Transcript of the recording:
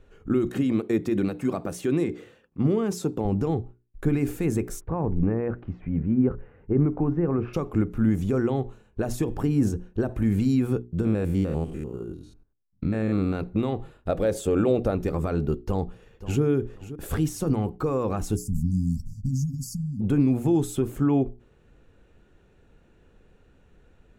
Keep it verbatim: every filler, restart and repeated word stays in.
Le crime était de nature à passionner, moins cependant que les faits extraordinaires qui suivirent et me causèrent le choc le plus violent, la surprise la plus vive de ma vie aventureuse. Même maintenant, après ce long intervalle de temps, je frissonne encore à ce souvenir. De nouveau ce flot